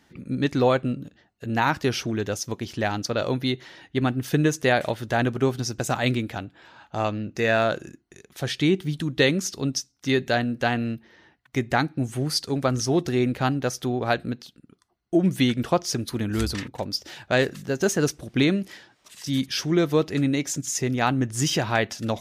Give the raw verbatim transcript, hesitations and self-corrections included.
mit Leuten nach der Schule das wirklich lernst oder irgendwie jemanden findest, der auf deine Bedürfnisse besser eingehen kann, ähm, der versteht, wie du denkst und dir dein, dein Gedankenwust irgendwann so drehen kann, dass du halt mit Umwegen trotzdem zu den Lösungen kommst. Weil das ist ja das Problem, die Schule wird in den nächsten zehn Jahren mit Sicherheit noch